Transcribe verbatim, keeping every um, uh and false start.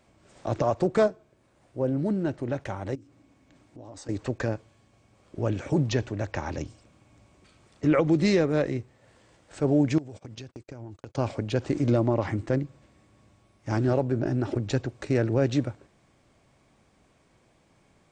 أطعتك والمنة لك علي، وعصيتك والحجة لك علي. العبودية بقى إيه؟ فبوجوب حجتك وانقطاع حجتي إلا ما رحمتني. يعني يا رب بما أن حجتك هي الواجبة